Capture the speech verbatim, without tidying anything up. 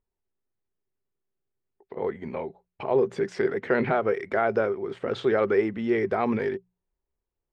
Well, you know, politics here. They couldn't have a guy that was freshly out of the A B A dominating.